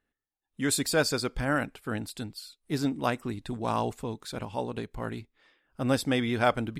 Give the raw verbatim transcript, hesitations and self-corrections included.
Your success as a parent, for instance, isn't likely to wow folks at a holiday party, unless maybe you happen to